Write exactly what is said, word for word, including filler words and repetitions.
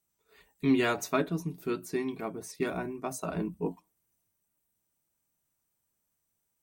Im Jahr zweitausendvierzehn gab es hier einen Wassereinbruch.